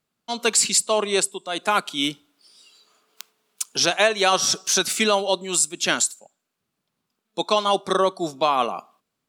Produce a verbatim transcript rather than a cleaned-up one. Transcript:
Kontekst historii jest tutaj taki, że Eliasz przed chwilą odniósł zwycięstwo. Pokonał proroków Baala.